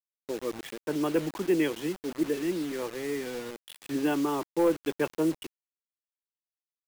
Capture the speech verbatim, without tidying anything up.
pour boucher. Ça demandait beaucoup d'énergie. Au bout de la ligne, il y aurait euh, suffisamment pas de personnes qui